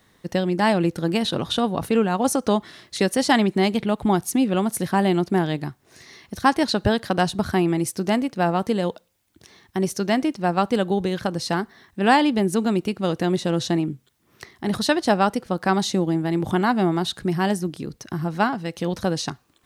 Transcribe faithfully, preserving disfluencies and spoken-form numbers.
יותר מדי, או להתרגש, או לחשוב, או אפילו להרוס אותו, שיוצא שאני מתנהגת לא כמו עצמי, ולא מצליחה ליהנות מהרגע. התחלתי עכשיו פרק חדש בחיים, אני סטודנטית ועברתי, ל... אני סטודנטית ועברתי לגור בעיר חדשה, ולא היה לי בן זוג אמיתי כבר יותר משלוש שנים. אני חושבת שעברתי כבר כמה שיעורים, ואני מוכנה וממש כמהה לזוגיות, אהבה והיכרות חדשה.